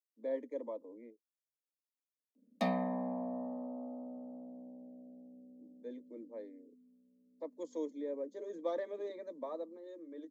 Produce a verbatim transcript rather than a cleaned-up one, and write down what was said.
बैठ कर बात होगी। बिल्कुल भाई, सब कुछ सोच लिया भाई। चलो इस बारे में तो ये कहते बात अपने ये मिल